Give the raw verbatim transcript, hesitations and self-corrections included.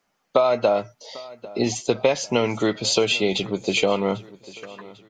Bada is the best known group associated with the genre.